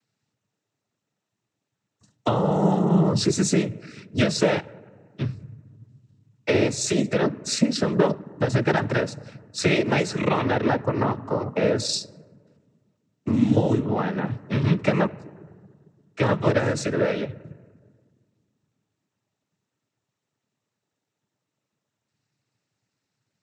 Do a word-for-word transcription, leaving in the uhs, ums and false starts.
Oh, sí, sí, sí, yo sé. Eh, sí, pero sí, son dos, pensé que eran tres. Sí, Maze Runner la conozco, es muy buena. ¿Qué me, qué me podrías decir de ella?